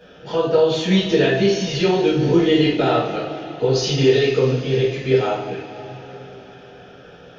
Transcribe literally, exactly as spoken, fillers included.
Prend ensuite la décision de brûler l'épave, considérée comme irrécupérable.